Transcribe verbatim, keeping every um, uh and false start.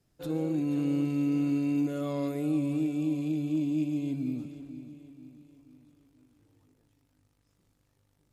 النعيم